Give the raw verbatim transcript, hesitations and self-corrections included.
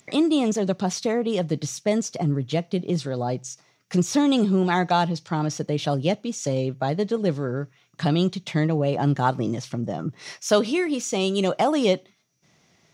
Indians are the posterity of the dispensed and rejected Israelites, concerning whom our God has promised that they shall yet be saved by the deliverer coming to turn away ungodliness from them. So here he's saying, you know, Eliot